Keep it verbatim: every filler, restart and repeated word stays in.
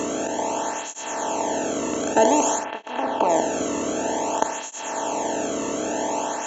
алиса ты глупая